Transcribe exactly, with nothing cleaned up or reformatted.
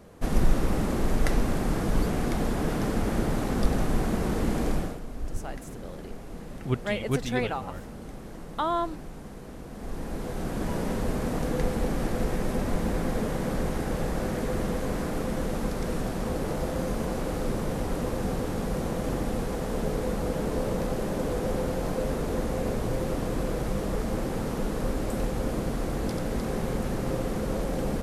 To side stability. What right, you, it's what a trade-off. Like um.